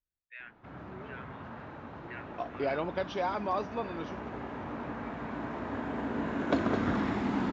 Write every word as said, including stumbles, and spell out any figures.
آه، يعني هو ما كانش اعمى اصلا انا شفته.